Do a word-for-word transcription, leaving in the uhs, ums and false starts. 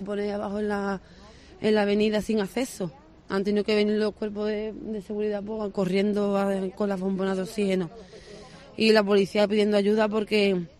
Pone abajo en la, en la avenida sin acceso. Han tenido que venir los cuerpos de, de seguridad pues, corriendo a, con las bombonas de oxígeno. Y la policía pidiendo ayuda porque